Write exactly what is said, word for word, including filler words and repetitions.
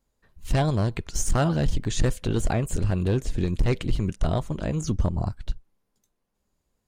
Ferner gibt es zahlreiche Geschäfte des Einzelhandels für den täglichen Bedarf und einen Supermarkt.